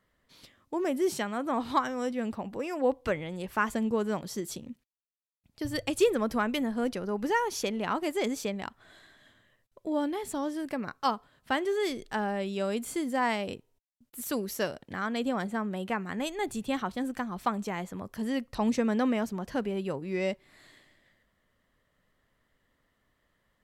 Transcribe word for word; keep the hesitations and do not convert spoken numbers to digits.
我每次想到这种画面我就觉得很恐怖，因为我本人也发生过这种事情，就是哎、欸，今天怎么突然变成喝酒的？我不是要闲聊 OK 这也是闲聊。我那时候是干嘛哦，反正就是呃有一次在宿舍，然后那天晚上没干嘛，那那几天好像是刚好放假还是什么，可是同学们都没有什么特别的有约。